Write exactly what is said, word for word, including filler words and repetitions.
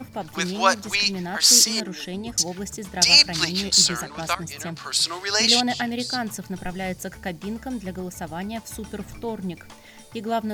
with what we are seeing deeply concerned with our interpersonal relationships. Миллионы американцев направляются к кабинкам для голосования в супервторник. И главное